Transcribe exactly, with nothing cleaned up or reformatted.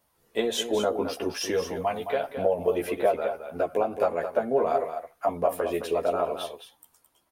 És una construcció romànica molt modificada, de planta rectangular amb afegits laterals.